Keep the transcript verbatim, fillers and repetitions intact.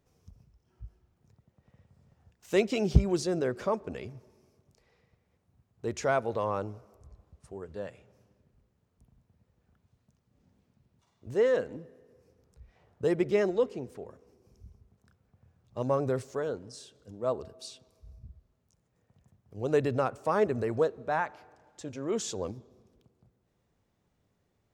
Thinking he was in their company, they traveled on for a day. Then they began looking for him among their friends and relatives. And when they did not find him, they went back to Jerusalem